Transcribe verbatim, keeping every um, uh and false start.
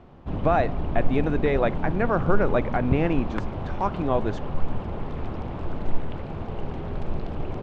But at the end of the day, like, I've never heard of like a nanny just talking all this